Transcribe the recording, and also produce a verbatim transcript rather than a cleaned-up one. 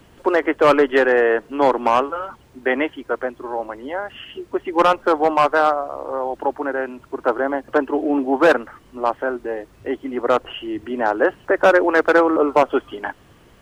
Spune că este o alegere normală, benefică pentru România și cu siguranță vom avea o propunere în scurtă vreme pentru un guvern la fel de echilibrat și bine ales, pe care U N P R-ul îl va susține.